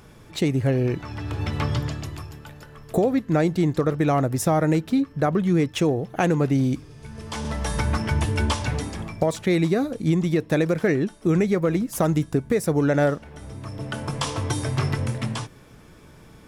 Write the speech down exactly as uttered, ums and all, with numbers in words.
செய்திகள். கோவிட் பதினைந்து தொடர்பிலான விசாரணைக்கு டபிள்யூ எச் ஓ அனுமதி. ஆஸ்திரேலியா இந்திய தலைவர்கள் இணையவழி சந்தித்து பேசவுள்ளனர்.